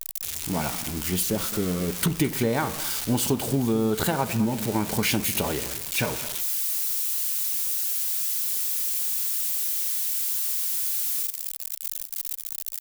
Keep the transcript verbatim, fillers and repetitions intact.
Voilà, donc j'espère que tout est clair. On se retrouve très rapidement pour un prochain tutoriel. Ciao.